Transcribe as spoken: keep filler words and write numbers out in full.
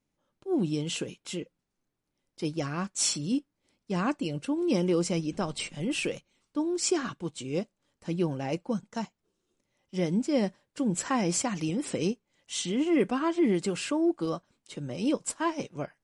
不饮水至。这牙齐，崖顶中年留下一道泉水，冬夏不绝，他用来灌溉。人家种菜下磷肥，十日八日就收割，却没有菜味儿。